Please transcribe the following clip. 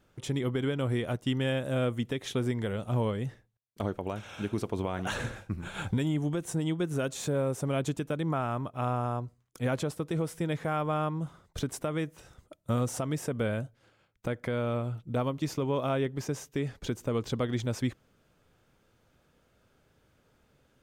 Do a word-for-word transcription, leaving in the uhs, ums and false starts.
Učený obě dvě nohy a tím je uh, Vítek Schlesinger. Ahoj. Ahoj Pavle, děkuji za pozvání. Není vůbec, není vůbec zač, jsem rád, že tě tady mám a já často ty hosty nechávám představit uh, sami sebe, tak uh, dávám ti slovo a jak by ses ty představil, třeba když na svých